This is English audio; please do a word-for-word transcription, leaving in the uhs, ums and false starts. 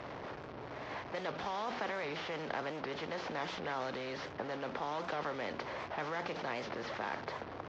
The Nepal Federation of Indigenous Nationalities and the Nepal government have recognized this fact.